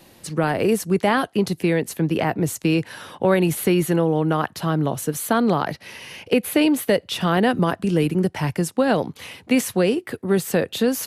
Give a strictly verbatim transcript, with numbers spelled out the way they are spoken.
rays without interference from the atmosphere or any seasonal or nighttime loss of sunlight. It seems that China might be leading the pack as well. This week, researchers